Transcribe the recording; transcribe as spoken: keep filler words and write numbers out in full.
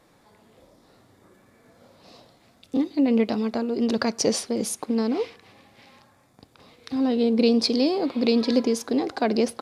రెండు టమాటాలు ఇందులో కట్ చేసి వేసుకున్నాను. అలాగే గ్రీన్ చిల్లీ ఒక గ్రీన్ చిల్లీ తీసుకుని అది కడిగేసుకున్నాను.